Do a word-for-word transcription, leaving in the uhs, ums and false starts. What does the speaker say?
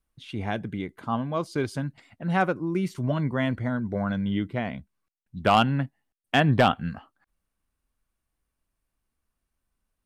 she had to be a Commonwealth citizen and have at least one grandparent born in the U K. Done and done.